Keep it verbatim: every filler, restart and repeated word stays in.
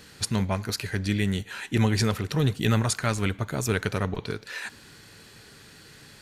в основном банковских отделений и магазинов электроники, и нам рассказывали, показывали, как это работает.